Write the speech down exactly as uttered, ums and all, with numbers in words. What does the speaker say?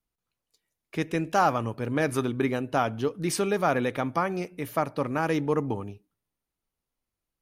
che tentavano per mezzo del brigantaggio di sollevare le campagne e far tornare i Borboni.